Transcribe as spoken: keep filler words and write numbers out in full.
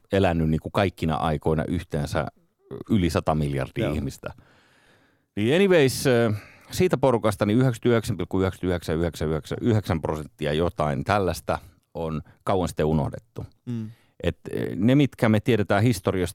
elänyt niin kuin kaikkina aikoina yhteensä yli sata miljardia Joo. ihmistä. Niin anyways, siitä porukasta niin yhdeksänkymmentäyhdeksän pilkku yhdeksänkymmentäyhdeksän yhdeksän yhdeksän prosenttia jotain tällaista on kauan sitten unohdettu. Mm. Et ne, mitkä me tiedetään historiasta